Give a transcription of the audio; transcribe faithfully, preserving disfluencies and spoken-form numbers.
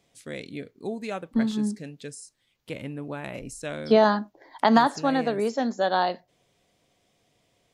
for it. You all the other pressures mm-hmm. can just get in the way. So yeah, and that's one of the reasons that I've